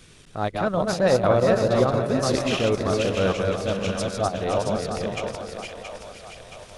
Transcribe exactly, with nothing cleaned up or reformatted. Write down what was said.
I cannot say, however, that young Vinci showed much aversion to feminine society on this occasion.